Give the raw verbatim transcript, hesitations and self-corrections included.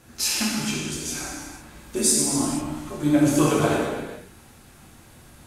temperature does this have? This line, God, we never thought about it.